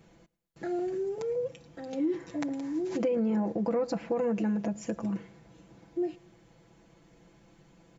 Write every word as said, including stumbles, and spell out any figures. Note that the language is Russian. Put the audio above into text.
дэниэл угроза форма для мотоцикла